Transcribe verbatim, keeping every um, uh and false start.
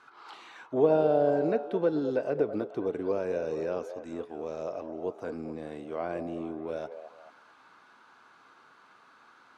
ونكتب الأدب، نكتب الرواية يا صديق، والوطن يعاني و